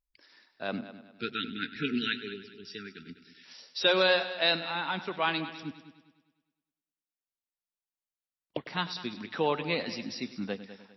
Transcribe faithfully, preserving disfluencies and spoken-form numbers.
Um, but that might be unlikely. We'll, we'll see how we go. So uh, um, I, I'm Phil Brining from podcast, recording it, as you can see from the